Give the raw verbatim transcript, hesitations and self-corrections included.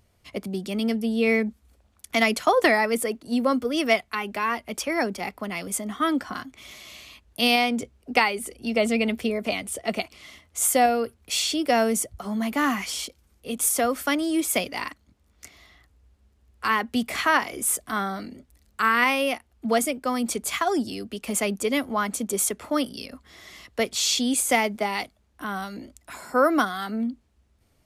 at the beginning of the year. And I told her, I was like, you won't believe it, I got a tarot deck when I was in Hong Kong. And guys, you guys are going to pee your pants. Okay, so she goes, oh my gosh, it's so funny you say that. Uh, because um, I wasn't going to tell you because I didn't want to disappoint you. But she said that um, her mom